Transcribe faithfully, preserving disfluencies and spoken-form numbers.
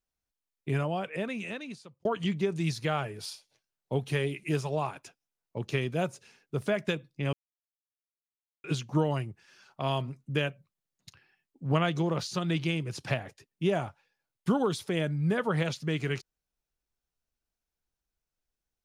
You know what? Any any support you give these guys, okay, is a lot. Okay, that's the fact that, you know, is growing. Um, that when I go to a Sunday game, it's packed. Yeah, Brewers fan never has to make an